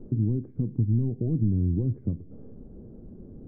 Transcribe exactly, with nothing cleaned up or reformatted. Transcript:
His workshop was no ordinary workshop.